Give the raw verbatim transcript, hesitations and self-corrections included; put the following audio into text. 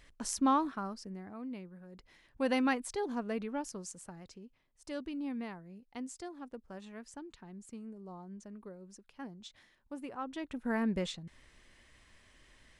A small house in their own neighbourhood, where they might still have Lady Russell's society, still be near Mary, and still have the pleasure of sometimes seeing the lawns and groves of Kellynch, was the object of her ambition.